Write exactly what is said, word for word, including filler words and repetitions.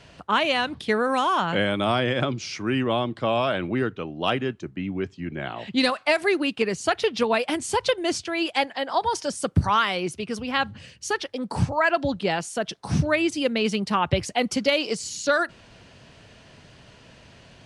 I am Kira Ra. And I am Sri Ram Kaur, and we are delighted to be with you now. You know, every week it is such a joy and such a mystery and, and almost a surprise because we have such incredible guests, such crazy, amazing topics. And today is certainly